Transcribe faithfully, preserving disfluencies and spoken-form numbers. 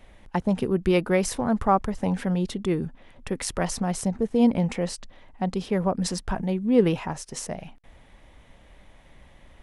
I think it would be a graceful and proper thing for me to do, to express my sympathy and interest, and to hear what Missus Putney really has to say.